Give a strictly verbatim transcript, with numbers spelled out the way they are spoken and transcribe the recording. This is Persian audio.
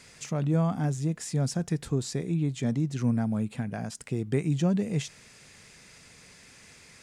استرالیا از یک سیاست توسعه جدید رونمایی کرده است که به ایجاد اش...